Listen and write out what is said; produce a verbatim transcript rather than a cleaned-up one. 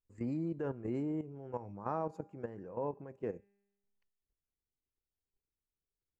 Vida mesmo, normal, só que melhor, como é que é?